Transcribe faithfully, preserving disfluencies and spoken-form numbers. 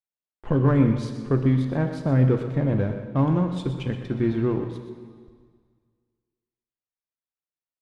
Programs produced outside of Canada are not subject to these rules.